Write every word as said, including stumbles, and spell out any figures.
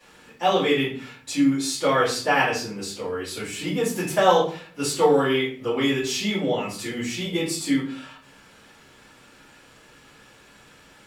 elevated to star status in the story. So she gets to tell the story the way that she wants to. She gets to